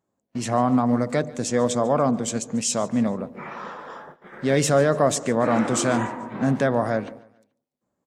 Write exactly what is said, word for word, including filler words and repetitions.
isa, anna mulle kätte see osa varandusest, mis saab minule. Ja isa jagaski varanduse nende vahel.